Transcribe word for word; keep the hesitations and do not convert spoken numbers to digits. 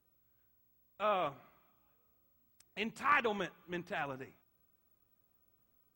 Uh, entitlement mentality.